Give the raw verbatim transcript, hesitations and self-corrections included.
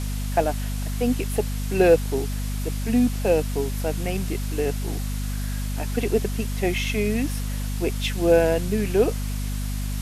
colour. I think it's a blurple. It's a blue purple, so I've named it Blurple. I put it with the Picto shoes, which were New Look,